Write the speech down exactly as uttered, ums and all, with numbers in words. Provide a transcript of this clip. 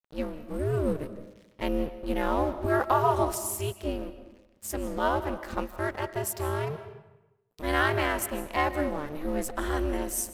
you're rude. And, you know, we're all seeking some love and comfort at this time. And I'm asking everyone who is on this